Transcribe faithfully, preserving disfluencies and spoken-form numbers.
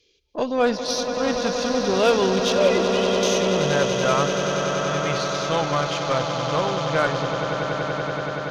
Although I sprinted through the level, which I should have done. I missed so much, but those guys